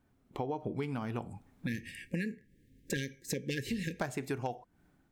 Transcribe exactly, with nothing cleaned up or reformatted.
เพราะว่าผมวิ่งน้อยลงนะเพราะฉะนั้นจากสัปดาห์ที่แล้ว แปดสิบจุดหก